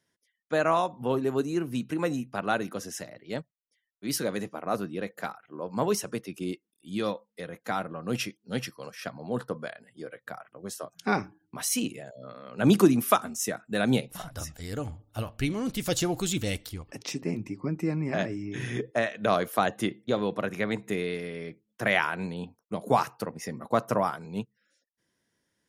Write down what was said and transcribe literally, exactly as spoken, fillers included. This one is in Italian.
però volevo dirvi, prima di parlare di cose serie, visto che avete parlato di Re Carlo, ma voi sapete che io e Re Carlo, noi ci, noi ci conosciamo molto bene, io e Re Carlo, questo, ah. ma sì, è un amico d'infanzia, della mia infanzia. Ah, davvero? Allora, prima non ti facevo così vecchio. Accidenti, quanti anni eh, hai? Eh, no, infatti, io avevo praticamente tre anni, no, quattro mi sembra, quattro anni,